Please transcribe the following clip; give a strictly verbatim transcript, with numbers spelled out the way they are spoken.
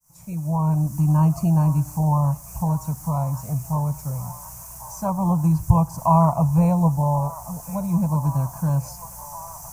He won the nineteen ninety-four Pulitzer Prize in Poetry. Several of these books are available. What do you have over there, Chris?